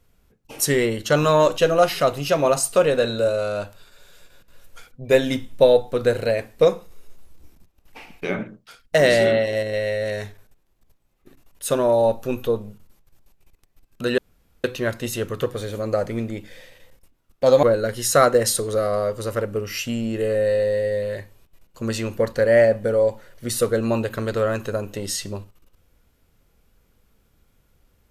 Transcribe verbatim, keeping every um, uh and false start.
Sì, ci hanno, ci hanno lasciato, diciamo, la storia del, dell'hip hop, del rap. Sì, sì, sì. E sono appunto degli ottimi artisti che purtroppo se ne sono andati. Quindi la domanda è quella, chissà adesso cosa, cosa farebbero uscire, come si comporterebbero, visto che il mondo è cambiato veramente tantissimo.